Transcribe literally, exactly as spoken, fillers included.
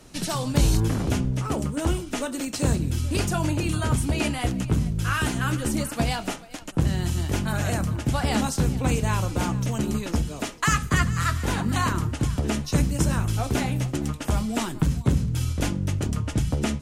He told me. Oh, really? What did he tell you? He told me he loves me and that I, I'm just his forever. Uh-huh. Uh, forever. Forever. It must have played out about twenty years ago. Now, check this out. Okay. From one.